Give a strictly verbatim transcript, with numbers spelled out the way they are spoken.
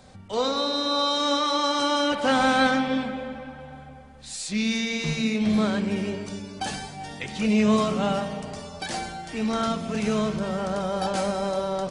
Όταν σημάνει εκείνη η ώρα τη μαύρη ώρα